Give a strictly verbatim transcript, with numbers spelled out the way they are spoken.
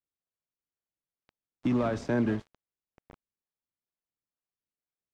Eli Sanders.